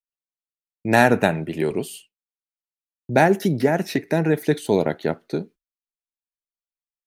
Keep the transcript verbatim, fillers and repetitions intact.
Nereden biliyoruz? Belki gerçekten refleks olarak yaptı.